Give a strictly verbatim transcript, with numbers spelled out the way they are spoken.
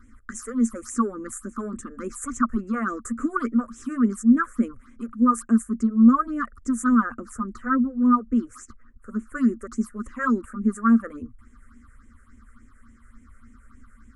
As soon as they saw Mister Thornton, they set up a yell. To call it not human is nothing. It was as the demoniac desire of some terrible wild beast for the food that is withheld from his ravening.